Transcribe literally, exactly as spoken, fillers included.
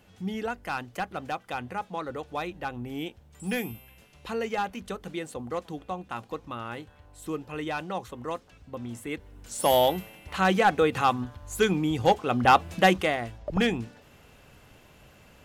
มีหลักการจัดลำดับการรับมรดกไว้ดังนี้ หนึ่ง. ภรรยาที่จดทะเบียนสมรสถูกต้องตามกฎหมายส่วนภรรยานอกสมรสบ่มีสิทธิ์ สอง. ทายาทโดยธรรมซึ่งมีหกลำดับได้แก่ หนึ่ง